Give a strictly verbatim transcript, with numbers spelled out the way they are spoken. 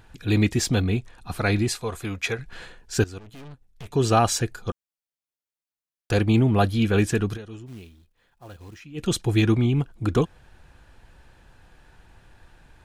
Limity jsme my a Fridays for Future se zrodil jako zásek. Termínu mladí velice dobře rozumějí, ale horší je to s povědomím, kdo